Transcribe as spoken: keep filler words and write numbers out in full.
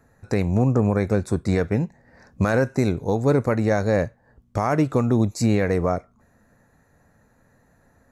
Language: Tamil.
மூன்று முறைகள் சுற்றிய பின் மரத்தில் ஒவ்வொரு படியாக பாடிக்கொண்டு உச்சியை அடைவார்.